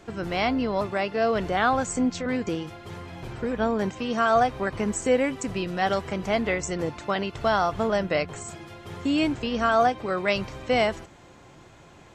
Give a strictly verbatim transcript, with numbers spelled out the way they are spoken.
of Emmanuel Rego and Allison Cerruti. Prudel and Fihalik were considered to be medal contenders in the twenty twelve Olympics. He and Fihalik were ranked fifth,